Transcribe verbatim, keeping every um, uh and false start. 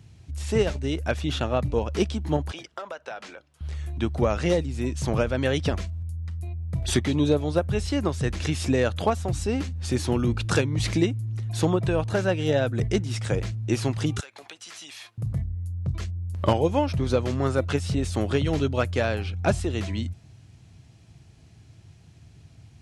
C R D affiche un rapport équipement-prix imbattable. De quoi réaliser son rêve américain. Ce que nous avons apprécié dans cette Chrysler trois cents C, c'est son look très musclé, son moteur très agréable et discret, et son prix très compétitif. En revanche, nous avons moins apprécié son rayon de braquage assez réduit